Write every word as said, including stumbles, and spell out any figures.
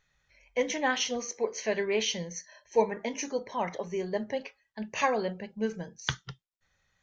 International sports federations form an integral part of the Olympic and Paralympic movements.